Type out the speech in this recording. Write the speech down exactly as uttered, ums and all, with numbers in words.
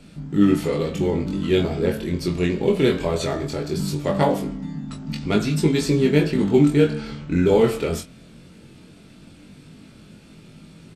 Ölförderturm hier nach Lefting zu bringen und für den Preis, der angezeigt ist, zu verkaufen. Man sieht so ein bisschen hier, während hier gepumpt wird, läuft das